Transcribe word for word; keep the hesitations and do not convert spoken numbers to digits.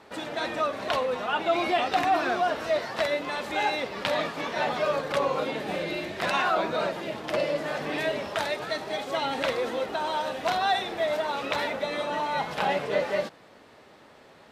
Cinta Jokowi, Nabi, cinta Jokowi, Shah होता भाई मेरा मर गया।